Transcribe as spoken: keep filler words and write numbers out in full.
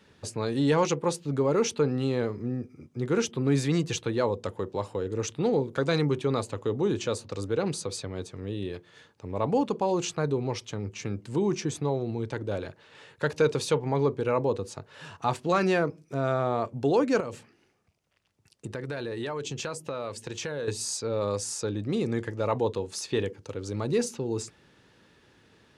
И я уже просто говорю, что не, не говорю, что ну извините, что я вот такой плохой. Я говорю, что ну когда-нибудь у нас такое будет, сейчас вот разберемся со всем этим, и там работу получше найду, может, что-нибудь выучусь новому и так далее. Как-то это все помогло переработаться. А в плане э, блогеров и так далее, я очень часто встречаюсь э, с людьми, ну и когда работал в сфере, которая взаимодействовала,